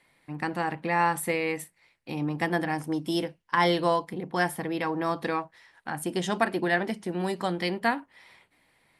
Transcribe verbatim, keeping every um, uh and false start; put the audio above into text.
Me encanta dar clases, eh, me encanta transmitir algo que le pueda servir a un otro. Así que yo particularmente estoy muy contenta